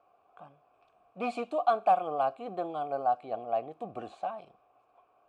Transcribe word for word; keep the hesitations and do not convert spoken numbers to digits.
Kan? Di situ antar lelaki dengan lelaki yang lain itu bersaing.